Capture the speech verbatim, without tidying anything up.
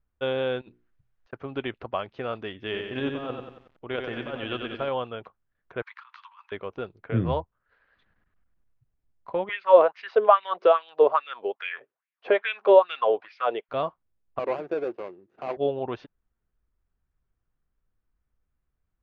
제품들이 더 많긴 한데 이제 일반 우리 같은 일반 유저들이 사용하는 그래픽 카드도 만들거든. 음, 그래서 거기서 한 칠십만 원 정도 하는 모델. 최근 거는 너무 비싸니까 바로 한 세대 전 사십으로